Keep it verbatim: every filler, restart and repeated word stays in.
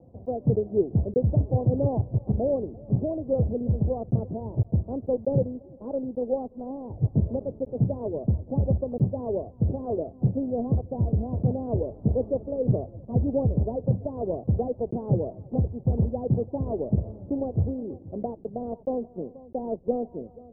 fresher than you. And then jump on and off. Horny. Horny girls will even cross my path. I'm so dirty, I don't even wash my ass. Never took a shower. Shower from a shower. Powder. Clean your house out in half an hour. What's your flavor? How you want it? Right or sour? Right for power. Smoky from the Eiffel Tower. Too much weed. I'm about to malfunction. Styles Johnson.